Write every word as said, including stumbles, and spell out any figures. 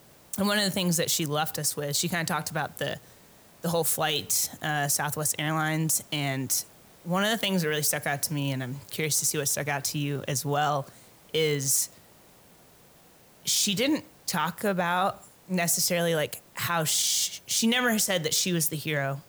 And one of the things that she left us with, she kind of talked about the the whole flight, uh, Southwest Airlines. And one of the things that really stuck out to me, and I'm curious to see what stuck out to you as well, is she didn't talk about necessarily like how she, she never said that she was the hero